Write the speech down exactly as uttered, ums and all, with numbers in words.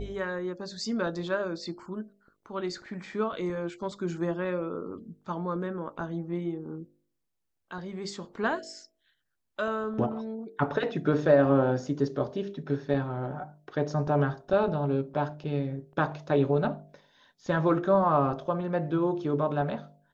Et y a, y a pas de souci, bah déjà euh, c'est cool pour les sculptures et euh, je pense que je verrai euh, par moi-même arriver, euh, arriver sur place. Ouais. Euh, Après, tu peux faire, euh, si tu es sportif, tu peux faire euh, près de Santa Marta, dans le parc, parc Tayrona. C'est un volcan à trois mille mètres de haut qui est au bord de la mer.